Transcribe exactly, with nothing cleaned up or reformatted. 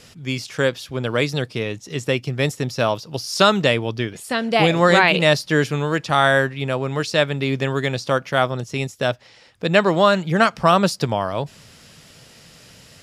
these trips when they're raising their kids is they convince themselves, well, someday we'll do this. Someday, when we're right. empty nesters, when we're retired, you know, when we're seventy, then we're going to start traveling and seeing stuff. But number one, you're not promised tomorrow.